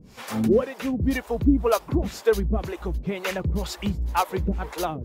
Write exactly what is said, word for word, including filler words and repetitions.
What it do, beautiful people across the Republic of Kenya and across East Africa at large.